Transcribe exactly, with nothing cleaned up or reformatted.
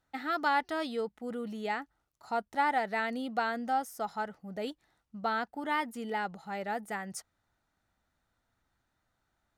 त्यहाँबाट यो पुरुलिया, खत्रा र रानीबान्ध सहर हुँदै बाँकुरा जिल्ला भएर जान्छ।